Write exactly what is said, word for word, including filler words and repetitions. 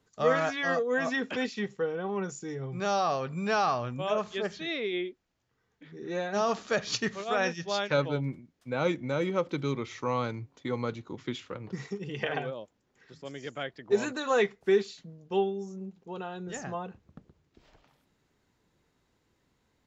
Where's right, your uh, Where's uh, your fishy friend? I want to see him. No, no, well, no fishy. You see. Yeah. No fishy friend, Kevin. Now, now you have to build a shrine to your magical fish friend. Yeah. I will. Just let me get back to Guam. Isn't there like fish bowls and whatnot in this yeah. mod?